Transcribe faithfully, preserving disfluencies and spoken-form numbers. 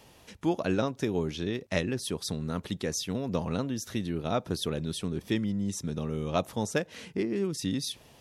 pour l'interroger, elle, sur son implication dans l'industrie du rap, sur la notion de féminisme dans le rap français et aussi